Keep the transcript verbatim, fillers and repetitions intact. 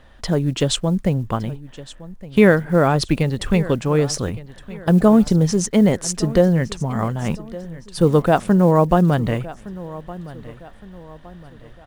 Tell you just one thing, Bunny. Here, her eyes began to twinkle joyously. I'm going to Missus Innett's to dinner tomorrow night, so look out for Nora by Monday.